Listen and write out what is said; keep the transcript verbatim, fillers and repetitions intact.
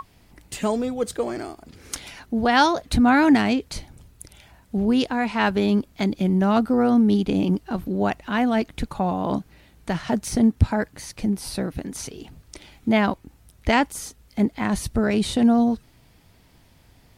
Tell me what's going on. Well, tomorrow night, we are having an inaugural meeting of what I like to call the Hudson Parks Conservancy. Now, that's an aspirational